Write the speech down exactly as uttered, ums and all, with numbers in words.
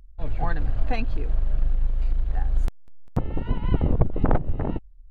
oh, sure. ornament. Thank you.